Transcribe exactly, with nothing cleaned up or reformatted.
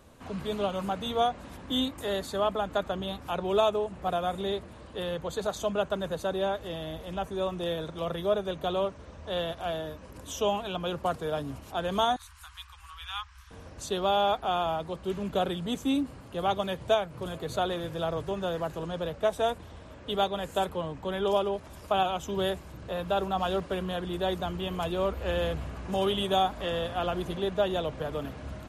cumpliendo la normativa y eh, se va a plantar también arbolado para darle eh, pues esas sombras tan necesarias eh, en la ciudad donde el, los rigores del calor eh, eh, son en la mayor parte del año. Además, también como novedad, se va a construir un carril bici que va a conectar con el que sale desde la rotonda de Bartolomé Pérez Casas y va a conectar con, con el óvalo para a su vez eh, dar una mayor permeabilidad y también mayor eh, movilidad eh, a la bicicleta y a los peatones.